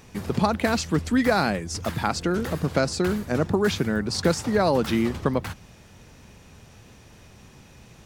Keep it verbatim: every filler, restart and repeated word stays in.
The podcast where three guys, a pastor, a professor, and a parishioner discuss theology from a